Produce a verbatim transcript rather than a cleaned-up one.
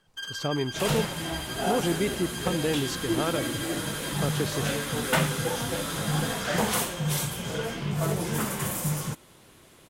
sa samim sobom može biti pandemijske naravi, pa će se